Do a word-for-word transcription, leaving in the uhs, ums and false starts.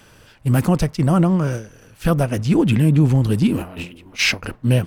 Il m'a contacté. Non, non, euh, faire de la radio du lundi au vendredi. Ben, j'ai dit, je saurais, mais